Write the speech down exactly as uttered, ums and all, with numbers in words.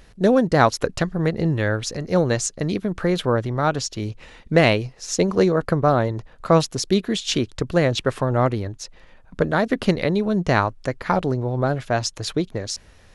No one doubts that temperament and nerves and illness and even praiseworthy modesty may, singly or combined, cause the speaker's cheek to blanch before an audience. But neither can anyone doubt that coddling will manifest this weakness.